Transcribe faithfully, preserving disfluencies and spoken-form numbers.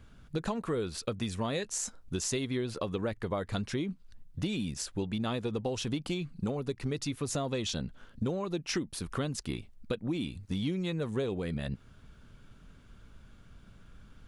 The conquerors of these riots, the saviors of the wreck of our country, these will be neither the Bolsheviki, nor the Committee for Salvation, nor the troops of Kerensky, but we, the Union of Railwaymen.